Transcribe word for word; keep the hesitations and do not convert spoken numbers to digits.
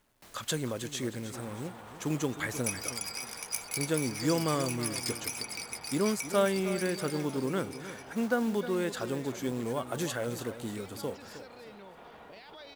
갑자기 마주치게 되는 상황이 종종 발생합니다. 굉장히 위험함을 느꼈죠. 이런 스타일의 자전거 도로는 횡단보도의 자전거 주행로와 아주 자연스럽게 이어져서